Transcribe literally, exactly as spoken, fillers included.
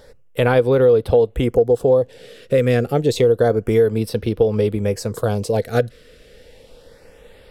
And I've literally told people before, hey man, I'm just here to grab a beer, meet some people, maybe make some friends. Like I